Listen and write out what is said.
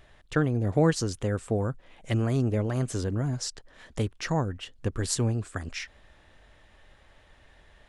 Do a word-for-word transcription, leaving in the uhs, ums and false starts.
Turning their horses, therefore, and laying their lances in rest, they charged the pursuing French.